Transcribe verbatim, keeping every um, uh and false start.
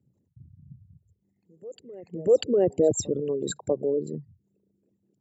Вот мы опять вернулись к погоде.